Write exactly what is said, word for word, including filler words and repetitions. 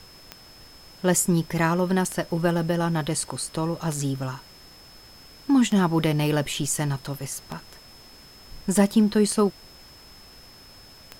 Lesní královna se uvelebila na desku stolu a zívla. Možná bude nejlepší se na to vyspat. Zatím to jsou